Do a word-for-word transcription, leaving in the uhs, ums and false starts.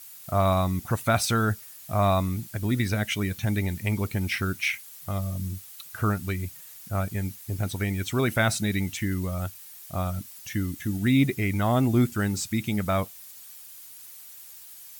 um, professor. Um, I believe he's actually attending an Anglican church um, currently uh, in in Pennsylvania. It's really fascinating to uh, uh, to to read a non-Lutheran speaking about